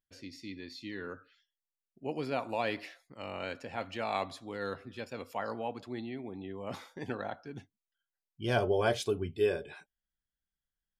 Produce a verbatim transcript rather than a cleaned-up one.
S E C this year. What was that like uh, to have jobs where did you have to have a firewall between you when you uh, interacted? Yeah, well, actually we did.